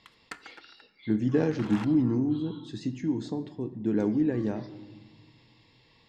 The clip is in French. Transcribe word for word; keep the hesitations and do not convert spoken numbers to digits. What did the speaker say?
Le village de Gouinouz se situe au centre de la wilaya.